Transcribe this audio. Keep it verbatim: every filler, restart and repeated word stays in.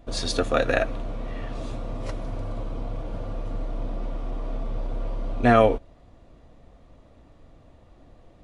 So stuff like that. Now,